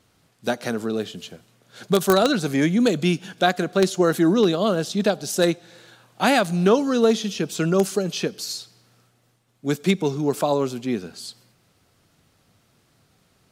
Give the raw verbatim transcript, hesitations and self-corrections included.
That kind of relationship. But for others of you, you may be back at a place where if you're really honest, you'd have to say, I have no relationships or no friendships with people who are followers of Jesus.